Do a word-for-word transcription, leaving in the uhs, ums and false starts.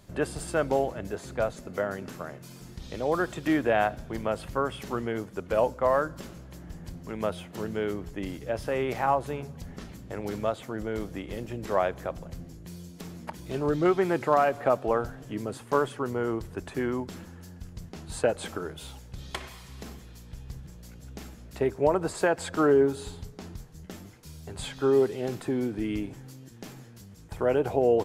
Disassemble and discuss the bearing frame. In order to do that, we must first remove the belt guard, we must remove the S A A housing, and we must remove the engine drive coupling. In removing the drive coupler, you must first remove the two set screws. Take one of the set screws and screw it into the threaded hole